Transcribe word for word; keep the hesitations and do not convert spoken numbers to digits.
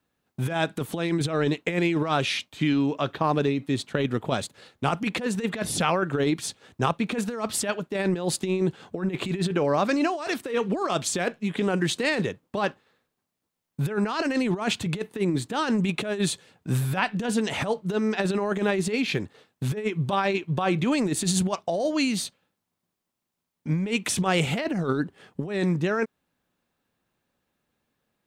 that the Flames are in any rush to accommodate this trade request. Not because they've got sour grapes, not because they're upset with Dan Milstein or Nikita Zadorov. And you know what? If they were upset, you can understand it. But they're not in any rush to get things done because that doesn't help them as an organization. They by by doing this, this is what always makes my head hurt when Darren